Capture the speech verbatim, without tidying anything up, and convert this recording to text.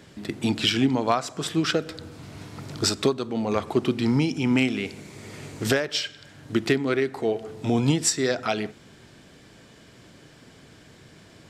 In ki želimo vas poslušati, zato da bomo lahko tudi mi imeli več, bi temu rekel, municije ali